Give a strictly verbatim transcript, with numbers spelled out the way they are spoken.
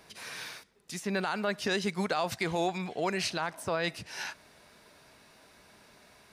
Die sind in einer anderen Kirche gut aufgehoben, ohne Schlagzeug.